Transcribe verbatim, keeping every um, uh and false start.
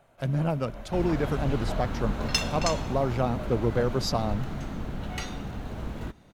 And then on the totally different end of the spectrum, how about L'Argent, the Robert Bresson?